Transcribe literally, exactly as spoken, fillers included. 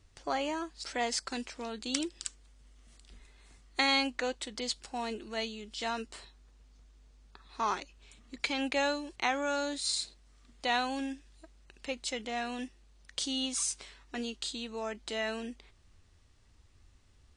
player, press control D and go to this point where you jump high. You can go arrows, down, picture down, keys on your keyboard down,